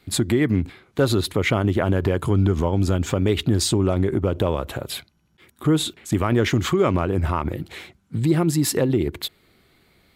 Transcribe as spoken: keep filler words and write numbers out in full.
zu geben. Das ist wahrscheinlich einer der Gründe, warum sein Vermächtnis so lange überdauert hat. Chris, Sie waren ja schon früher mal in Hameln. Wie haben Sie es erlebt?